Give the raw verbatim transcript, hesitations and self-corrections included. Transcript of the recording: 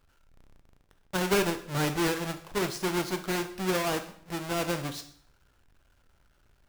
I read it, my dear, and of course there was a great deal I did not understand.